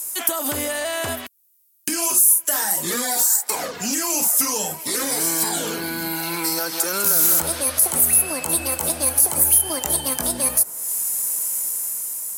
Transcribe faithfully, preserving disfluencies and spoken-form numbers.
New style, new style, new flow, new flow. Me a tell them.